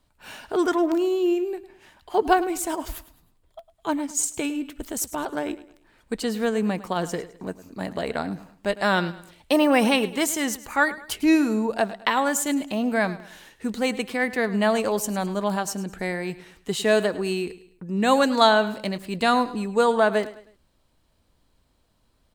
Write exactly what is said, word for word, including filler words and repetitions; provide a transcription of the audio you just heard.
A little ween, all by myself, on a stage with a spotlight, which is really my closet with my light on. But um, anyway, hey, this is part two of Allison Ingram, who played the character of Nellie Oleson on Little House on the Prairie, the show that we know and love, and if you don't, you will love it.